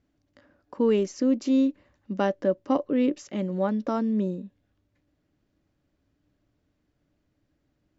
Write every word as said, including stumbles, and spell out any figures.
Kuih Suji Butter Pork Ribs and Wonton Mee